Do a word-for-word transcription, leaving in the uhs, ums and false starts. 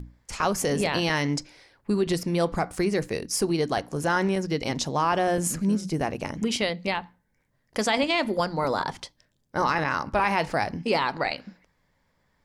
houses yeah. and we would just meal prep freezer foods. So we did like lasagnas, we did enchiladas. Mm-hmm. We need to do that again. We should, yeah. Because I think I have one more left. Oh, I'm out. But I had Fred. Yeah, right.